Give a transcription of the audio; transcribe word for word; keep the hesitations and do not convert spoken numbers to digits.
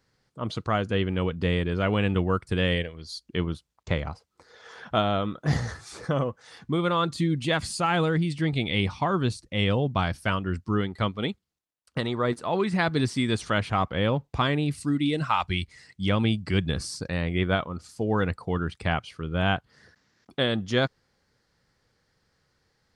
I'm surprised I even know what day it is. I went into work today and it was it was chaos. Um, so moving on to Jeff Seiler. He's drinking a Harvest Ale by Founders Brewing Company. And he writes, always happy to see this fresh hop ale. Piney, fruity, and hoppy. Yummy goodness. And I gave that one four and a quarters caps for that. And Jeff